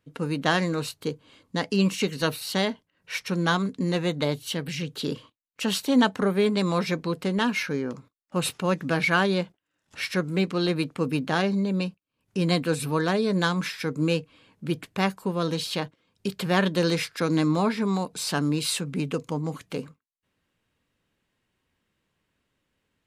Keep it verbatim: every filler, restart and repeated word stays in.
відповідальності на інших за все, що нам не ведеться в житті. Частина провини може бути нашою. Господь бажає, щоб ми були відповідальними і не дозволяє нам, щоб ми відпекувалися і твердили, що не можемо самі собі допомогти.